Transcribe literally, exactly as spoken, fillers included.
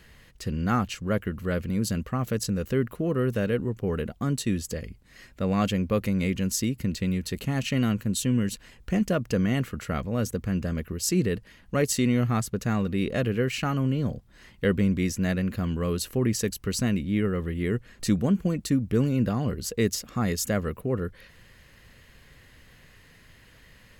to notch record revenues and profits in the third quarter that it reported on Tuesday. The lodging booking agency continued to cash in on consumers' pent-up demand for travel as the pandemic receded, writes senior hospitality editor Sean O'Neill. Airbnb's net income rose forty-six percent year over year to one point two billion dollars, its highest ever quarter.